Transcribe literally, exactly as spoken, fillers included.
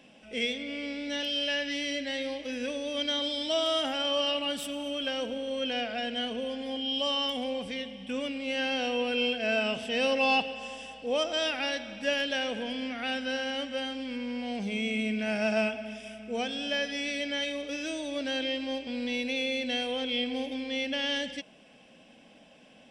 إن الذين يؤذون الله ورسوله لعنهم الله في الدنيا والآخرة وأعد لهم عذابا مهينا والذين يؤذون المؤمنين والمؤمنات